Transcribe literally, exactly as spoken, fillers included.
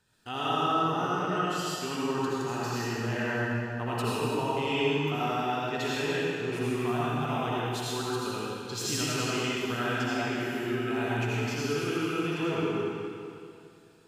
Um, I'm just doing work to class here and there. I went to a football game uh, yesterday. It was really fun. I don't like sports, but just, you know, so many friends, having food, having drinks. It was really, really enjoyable.